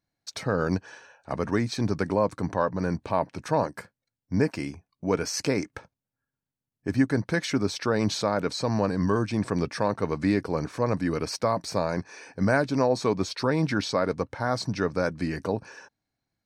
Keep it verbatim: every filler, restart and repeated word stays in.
turn, I would reach into the glove compartment and pop the trunk. Nikki would escape. If you can picture the strange sight of someone emerging from the trunk of a vehicle in front of you at a stop sign, imagine also the stranger sight of the passenger of that vehicle